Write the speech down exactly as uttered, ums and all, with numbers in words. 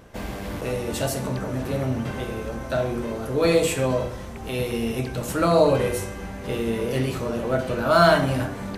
Eh, ya se comprometieron eh, Octavio Argüello, eh, Héctor Flores, eh, el hijo de Roberto Labaña.